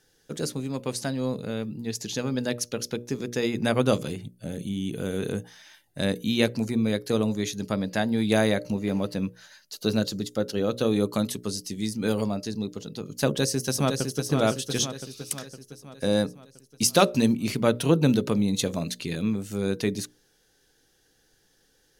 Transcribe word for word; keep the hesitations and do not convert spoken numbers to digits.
Cały czas mówimy o powstaniu styczniowym jednak z perspektywy tej narodowej i, i jak mówimy, jak teolog mówi o świętym pamiętaniu, ja jak mówiłem o tym, co to znaczy być patriotą i o końcu pozytywizmu, romantyzmu, i to cały czas jest ta sama perspektywa, a przecież istotnym i chyba trudnym do pominięcia wątkiem w tej dyskusji